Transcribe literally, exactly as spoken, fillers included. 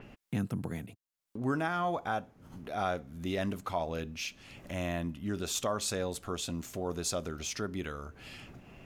Anthem branding? We're now at uh, the end of college, and you're the star salesperson for this other distributor.